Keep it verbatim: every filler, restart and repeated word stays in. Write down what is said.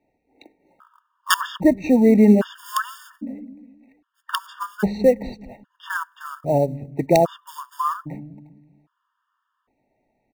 Scripture reading this morning comes from the sixth chapter of the Gospel of Mark.